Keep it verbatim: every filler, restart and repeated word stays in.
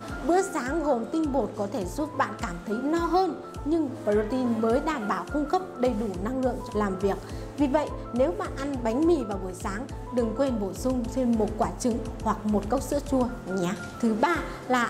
Bữa sáng gồm tinh bột có thể giúp bạn cảm thấy no hơn, nhưng protein mới đảm bảo cung cấp đầy đủ năng lượng cho làm việc. Vì vậy, nếu bạn ăn bánh mì vào buổi sáng, đừng quên bổ sung thêm một quả trứng hoặc một cốc sữa chua nhé. Thứ ba là